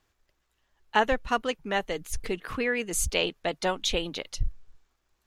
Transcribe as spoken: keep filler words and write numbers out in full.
Other public methods could query the state but don't change it.